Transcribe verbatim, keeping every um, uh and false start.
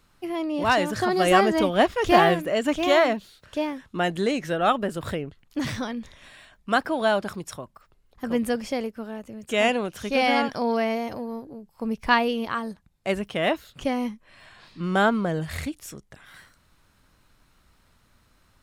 וואי, איזו חוויה מטורפת, איזה כיף. כן. מדליק, זה לא הרבה זוכים. נכון. מה קורא אותך מצחוק? הבן זוג שלי קורא אותי מצחוק. כן, הוא מצחיק אותך? כן, הוא קומיקאי על. איזה כיף. כן. מה מלחיץ אותך?